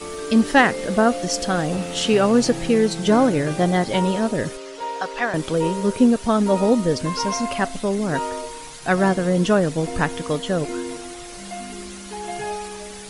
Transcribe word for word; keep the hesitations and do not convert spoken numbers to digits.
In fact, about this time, she always appears jollier than at any other, apparently looking upon the whole business as a capital lark, a rather enjoyable practical joke.